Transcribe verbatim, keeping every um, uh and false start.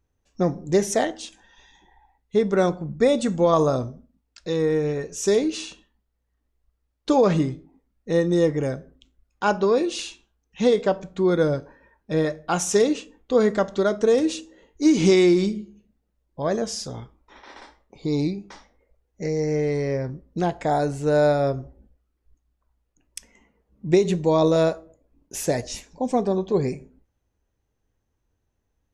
Não, D sete. Rei branco, B de bola, é, seis. Torre é, negra, A dois. Rei captura é, A seis. Torre captura A três. E rei, olha só, rei é, na casa B de bola sete, confrontando outro rei.